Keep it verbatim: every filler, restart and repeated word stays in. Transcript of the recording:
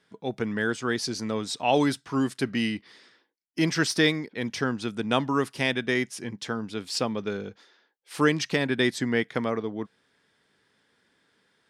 open mayor's races, and those always prove to be interesting in terms of the number of candidates, in terms of some of the fringe candidates who may come out of the wood.